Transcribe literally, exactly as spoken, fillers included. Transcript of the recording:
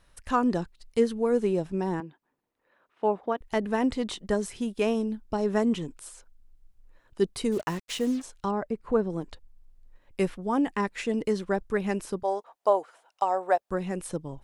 conduct is worthy of man. For what advantage does he gain by vengeance? The two actions are equivalent. If one action is reprehensible, both are reprehensible.